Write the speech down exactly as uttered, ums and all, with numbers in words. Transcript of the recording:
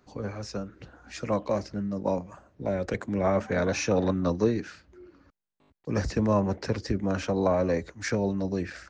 أخوي حسن، إشراقات للنظافة. الله يعطيكم العافية على الشغل النظيف والاهتمام والترتيب، ما شاء الله عليكم، شغل نظيف.